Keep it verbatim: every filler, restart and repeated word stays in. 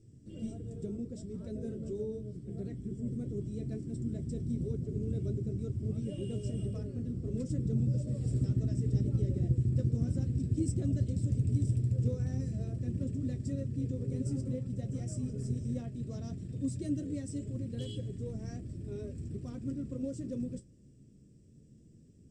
जम्मू कश्मीर के अंदर जो डायरेक्ट रिक्रूटमेंट होती है टेन प्लस टू लेक्चर की, वो उन्होंने बंद कर दी और पूरी hundred percent departmental promotion Jammu Kashmir की सरकार द्वारा ऐसे जारी किया गया है। जब दो हज़ार इक्कीस के अंदर एक सौ इक्कीस जो है टेन प्लस टू लेक्चर की जो वैकेंसीज क्रिएट की जाती है S C E R T द्वारा, तो उसके अंदर भी ऐसे पूरी डायरेक्ट जो है डिपार्टमेंटल प्रमोशन जम्मू कश्मीर